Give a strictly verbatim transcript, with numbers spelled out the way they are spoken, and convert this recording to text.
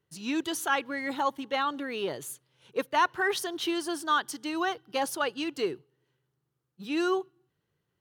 You decide where your healthy boundary is. If that person chooses not to do it, guess what you do? You